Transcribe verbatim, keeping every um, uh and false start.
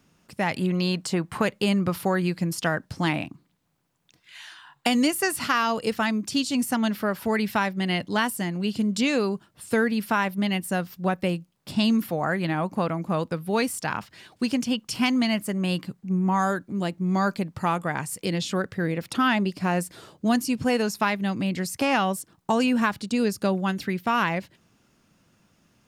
that you need to put in before you can start playing. And this is how, if I'm teaching someone for a forty-five minute lesson, we can do thirty-five minutes of what they came for, you know, quote unquote, the voice stuff. We can take ten minutes and make mar- like marked progress in a short period of time, because once you play those five note major scales, all you have to do is go one, three, five.